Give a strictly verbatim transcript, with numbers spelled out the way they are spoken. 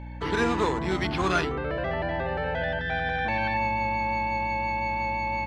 触れるぞ劉備兄弟。